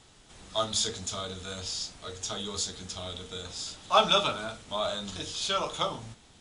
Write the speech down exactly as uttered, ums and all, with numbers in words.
I'm sick and tired of this. I can tell you're sick and tired of this. I'm loving it. Martin. It's Sherlock Holmes.